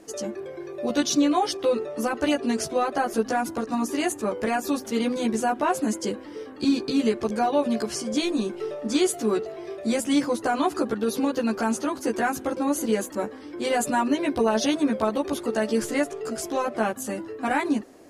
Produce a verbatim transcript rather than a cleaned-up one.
Уточнено, что запрет на эксплуатацию транспортного средства при отсутствии ремней безопасности и или подголовников сидений действует, если их установка предусмотрена конструкцией транспортного средства или основными положениями по допуску таких средств к эксплуатации. Ранее